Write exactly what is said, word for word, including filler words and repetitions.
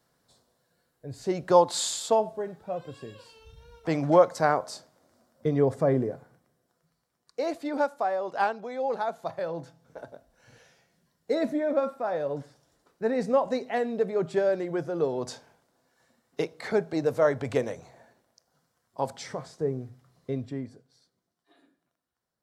and see God's sovereign purposes being worked out in your failure. If you have failed, and we all have failed, if you have failed, then it's not the end of your journey with the Lord. It could be the very beginning of trusting in Jesus.